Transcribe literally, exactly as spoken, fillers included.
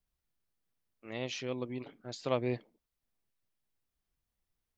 ماشي، يلا بينا. عايز تلعب ايه؟